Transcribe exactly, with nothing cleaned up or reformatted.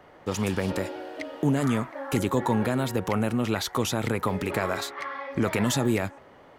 dos mil veinte. Un año que llegó con ganas de ponernos las cosas recomplicadas. Lo que no sabía